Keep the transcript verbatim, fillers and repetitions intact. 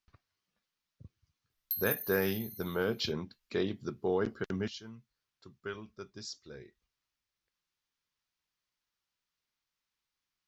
That day the merchant gave the boy permission to build the display.